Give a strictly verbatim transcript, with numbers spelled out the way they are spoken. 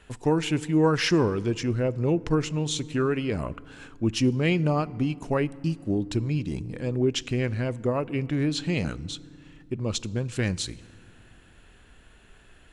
Of course, if you are sure that you have no personal security out, which you may not be quite equal to meeting, and which can have got into his hands, it must have been fancy.